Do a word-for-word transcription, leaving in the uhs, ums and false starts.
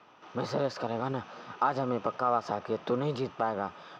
Mrs करेगा ना, आज हमें पक्का आवाज आ कि तू नहीं जीत पाएगा।